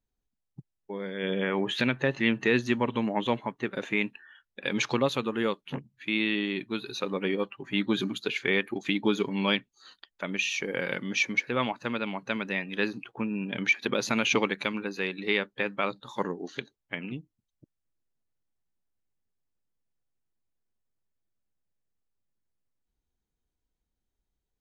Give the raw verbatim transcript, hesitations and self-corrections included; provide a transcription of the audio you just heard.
و- والسنة بتاعت الامتياز دي برضو معظمها بتبقى فين؟ آه، مش كلها صيدليات. في جزء صيدليات وفي جزء مستشفيات وفي جزء اونلاين. فمش آه، مش مش هتبقى معتمدة معتمدة، يعني لازم تكون، مش هتبقى سنة شغل كاملة زي اللي هي بتاعت بعد التخرج وكده، فاهمني؟